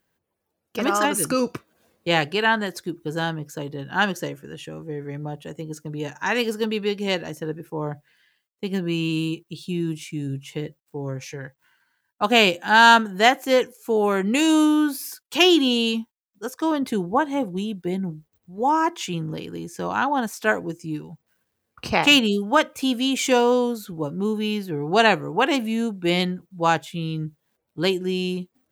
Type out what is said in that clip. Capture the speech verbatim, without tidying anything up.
Get I'm all excited. The scoop. Yeah, get on that scoop because I'm excited. I'm excited for the show very, very much. I think it's gonna be a. I think it's gonna be a big hit. I said it before. I think it'll be a huge, huge hit for sure. Okay, um, that's it for news. Katie, let's go into what have we been watching lately. So I want to start with you. Okay. Katie, what T V shows, what movies, or whatever, what have you been watching lately?